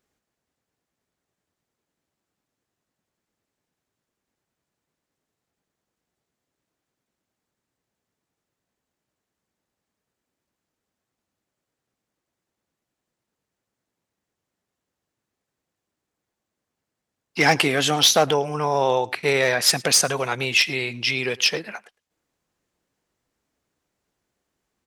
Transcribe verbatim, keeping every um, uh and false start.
Sì, anche io sono stato uno che è sempre stato con amici in giro, eccetera.